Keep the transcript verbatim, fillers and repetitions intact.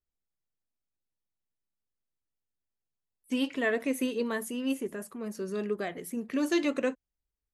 Sí, claro que sí, y más si visitas como esos dos lugares. Incluso yo creo